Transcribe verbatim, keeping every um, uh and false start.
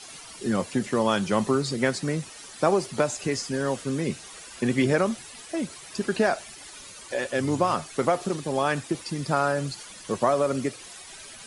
you know, future line jumpers against me, that was the best case scenario for me. And if he hit them, hey, tip your cap and, and move on. But if I put him at the line fifteen times, or if I let him get